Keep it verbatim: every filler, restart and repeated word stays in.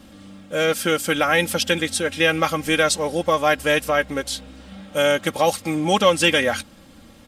äh, für, für Laien verständlich zu erklären, machen wir das europaweit, weltweit mit äh, gebrauchten Motor- und Segelyachten.